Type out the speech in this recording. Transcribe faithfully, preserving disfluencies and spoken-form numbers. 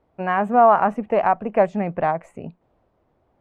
nazvala asi v tej aplikačnej praxi.